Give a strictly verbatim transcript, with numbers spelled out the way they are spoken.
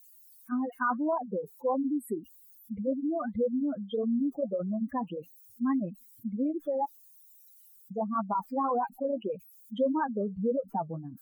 ᱟᱨ ᱟᱵᱚᱣᱟᱜ ᱫᱚ ᱠᱚᱢ ᱵᱮᱥᱤ ᱰᱷᱮᱨ ᱧᱚᱜ ᱰᱷᱮᱨ ᱧᱚᱜ ᱡᱚᱢ ᱧᱩ ᱠᱚᱫᱚ ᱱᱚᱝᱠᱟ ᱜᱮ, ᱢᱟᱱᱮ ᱰᱷᱮᱨ ᱯᱮᱲᱟ ᱡᱟᱦᱟᱸ ᱵᱟᱯᱞᱟ ᱚᱲᱟᱜ ᱠᱚᱨᱮ ᱜᱮ ᱡᱚᱢᱟᱜ ᱫᱚ ᱰᱷᱮᱨᱚᱜ ᱛᱟᱵᱚᱱᱟ।